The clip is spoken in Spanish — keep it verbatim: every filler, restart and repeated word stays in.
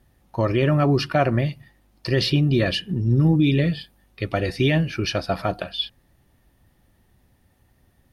corrieron a buscarme tres indias núbiles que parecían sus azafatas.